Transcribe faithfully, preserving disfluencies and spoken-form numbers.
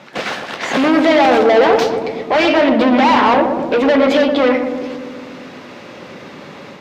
Smooth it out a little. What you're going to do now is you're going to take your